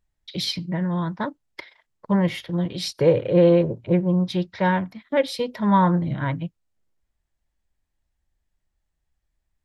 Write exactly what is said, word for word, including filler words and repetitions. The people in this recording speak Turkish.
eşinden o adam. Konuştular işte e, evleneceklerdi. Her şey tamamdı yani.